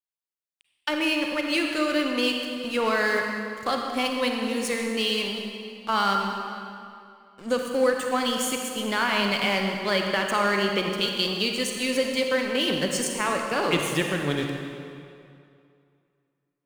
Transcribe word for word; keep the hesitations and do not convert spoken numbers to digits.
I mean, when you go to make your Club Penguin username, um, the four twenty sixty-nine, and, like, that's already been taken, you just use a different name. That's just how it goes. It's different when it...